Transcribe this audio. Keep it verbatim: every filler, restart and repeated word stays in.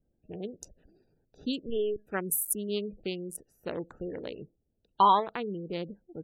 keep me from seeing things so clearly. All I needed was